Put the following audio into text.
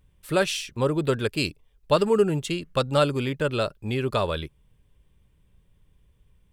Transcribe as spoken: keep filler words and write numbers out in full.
Flush మరుగుదొడ్లకి పదమూడు నుంచి పద్నాలుగు లీటర్ల నీరు కావాలి.